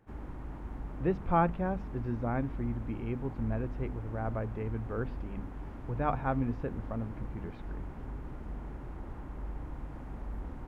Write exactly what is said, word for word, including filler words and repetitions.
This podcast is designed for you to be able to meditate with Rabbi David Burstein without having to sit in front of a computer screen.